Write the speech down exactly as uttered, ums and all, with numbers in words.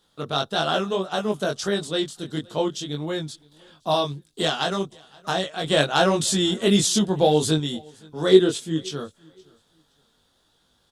about that. I don't know. I don't know if that translates to good coaching and wins. Um, yeah, I don't. I again, I don't see any Super Bowls in the Raiders' future.